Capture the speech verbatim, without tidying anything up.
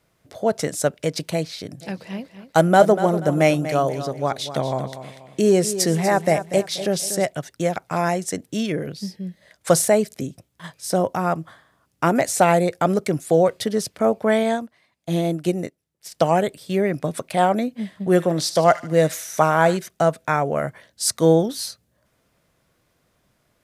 Importance of education. Okay. Another, Another one of the main, main goals of Watchdog, Watchdog is, is to have that, that extra, extra set of ear, eyes and ears mm-hmm. for safety. So um, I'm excited. I'm looking forward to this program and getting it started here in Beaufort County. Mm-hmm. We're going to start with five of our schools.